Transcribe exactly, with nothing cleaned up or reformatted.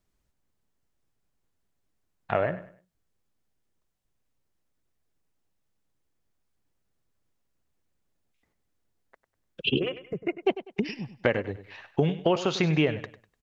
A ver. ¿Qué? Espérate. Un oso sin dientes.